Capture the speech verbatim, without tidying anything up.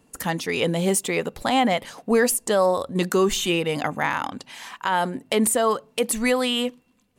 country in the history of the planet, we're still negotiating around. Um, and so it's really